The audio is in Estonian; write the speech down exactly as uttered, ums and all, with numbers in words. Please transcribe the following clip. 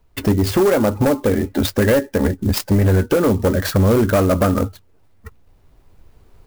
tegi suuremat motoüritustega ettevõtmist, millele Tõnu poleks oma õlga alla pannud.